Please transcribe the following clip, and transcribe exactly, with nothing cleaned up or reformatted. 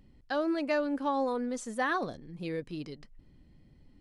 "Only go and call on Missus Allen," he repeated.